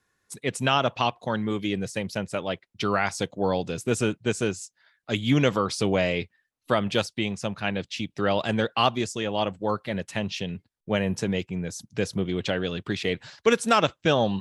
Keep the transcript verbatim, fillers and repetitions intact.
it's not a popcorn movie in the same sense that like Jurassic World is. This is this is a universe away from just being some kind of cheap thrill. And there obviously a lot of work and attention went into making this this movie, which I really appreciate. But it's not a film